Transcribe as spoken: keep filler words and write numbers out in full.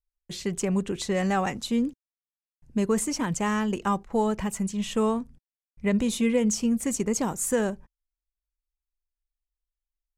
我是节目主持人廖婉君。美国思想家李奥波他曾经说，人必须认清自己的角色，